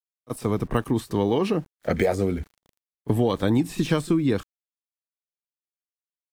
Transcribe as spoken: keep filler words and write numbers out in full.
в это прокрустово ложе. Обязывали. Вот, они сейчас и уехали.